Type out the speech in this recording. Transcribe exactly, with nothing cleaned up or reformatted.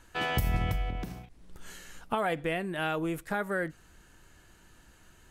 All right, Ben, uh, we've covered